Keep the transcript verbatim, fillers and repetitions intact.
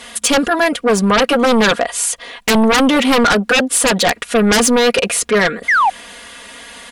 temperament was markedly nervous, and rendered him a good subject for mesmeric experiment.